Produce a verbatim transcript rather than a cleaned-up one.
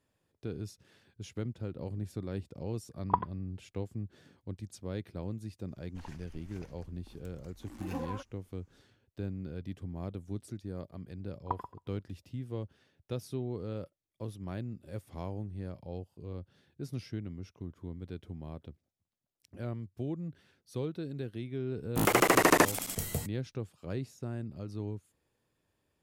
ist, es schwemmt halt auch nicht so leicht aus an, an Stoffen und die zwei klauen sich dann eigentlich in der Regel auch nicht äh, allzu viele Nährstoffe, denn äh, die Tomate wurzelt ja am Ende auch deutlich tiefer. Das so äh, aus meinen Erfahrungen her auch äh, ist eine schöne Mischkultur mit der Tomate. Ähm, Boden sollte in der Regel äh, auch nährstoffreich sein, also